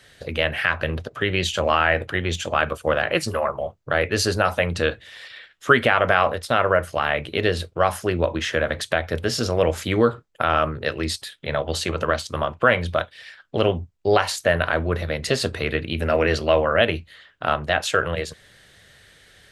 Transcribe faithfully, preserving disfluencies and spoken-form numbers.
again, happened the previous July, the previous July before that. It's normal, right? This is nothing to freak out about. It's not a red flag. It is roughly what we should have expected. This is a little fewer, um, at least, you know, we'll see what the rest of the month brings, but a little less than I would have anticipated, even though it is low already. Um, that certainly is